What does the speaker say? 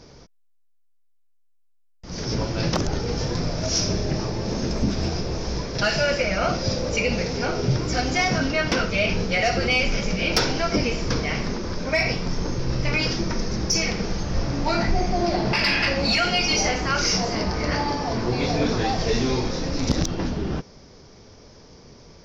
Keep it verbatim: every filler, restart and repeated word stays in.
어서오세요. 지금부터 전자문명록에 여러분의 사진을 등록하겠습니다. Ready? three, two, one. 이용해주셔서 감사합니다.